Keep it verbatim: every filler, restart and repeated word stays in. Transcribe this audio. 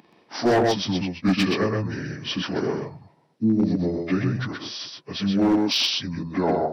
Francis' bitter enemy is his way, all the more dangerous as he works in the dark.